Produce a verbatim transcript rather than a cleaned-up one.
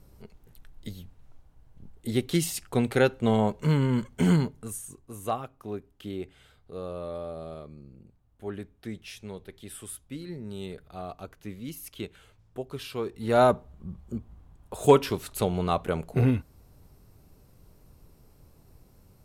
якісь конкретно заклики е- політично такі суспільні, активістські, поки що я хочу в цьому напрямку. Mm-hmm.